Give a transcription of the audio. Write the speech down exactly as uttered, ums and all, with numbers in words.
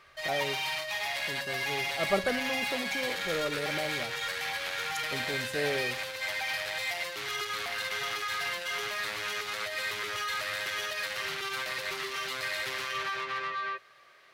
¿sabes? Entonces, aparte a mí me gusta mucho, pero leer manga. Entonces...